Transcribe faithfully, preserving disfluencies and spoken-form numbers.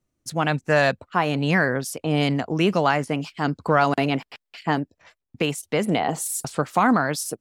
is one of the pioneers in legalizing hemp growing and hemp-based business for farmers